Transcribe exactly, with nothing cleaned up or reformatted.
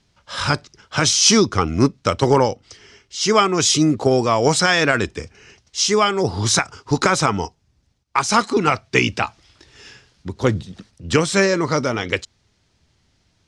はちしゅうかん縫ったところ、シワの進行が抑えられて、シワの深さも浅くなっていた。これ女性の方なんか